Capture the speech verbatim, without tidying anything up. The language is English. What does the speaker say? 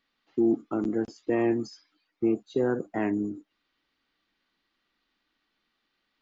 who understands nature and